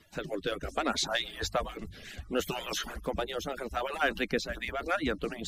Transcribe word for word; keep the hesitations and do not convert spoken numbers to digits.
el volteo de campanas. Ahí estaban nuestros compañeros Ángel Zabala, Enrique Saez Ibarra y Antonio